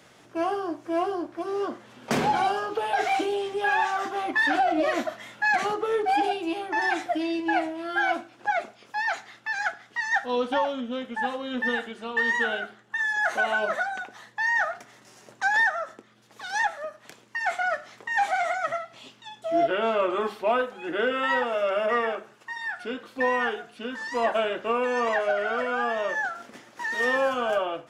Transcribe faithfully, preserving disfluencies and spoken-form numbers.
Go, go, go! Albertina, Albertina! Albertina, Albertina! Oh, it's not what you think, it's not what you think, it's not what you think. Oh. Yeah, they're fighting, yeah! Chick fight, chick fight, oh, yeah! Yeah!